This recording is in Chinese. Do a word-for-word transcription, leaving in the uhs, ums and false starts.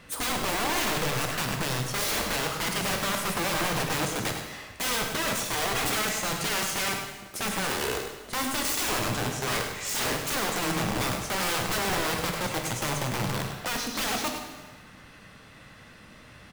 从国外的来看的话，其实和和这家公司是没有任何关系的。但目前大家说这些就是就是在上网中之外是正宗的嘛，所以他们认为它会是直线性的。但是这样是。